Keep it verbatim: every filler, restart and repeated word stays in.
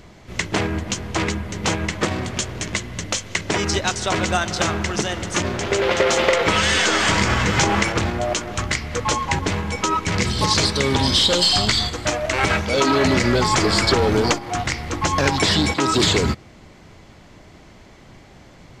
D J Extravaganza presents This is Dirty Shaky. My name is Mister Sterling and Chief Musician.